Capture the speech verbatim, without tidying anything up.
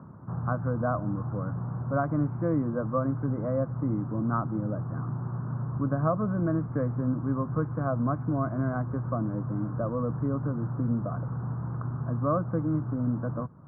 I've heard that one before, but I can assure you that voting for the A F C will not be a letdown. With the help of administration, we will push to have much more interactive fundraising that will appeal to the student body, as well as picking a theme that the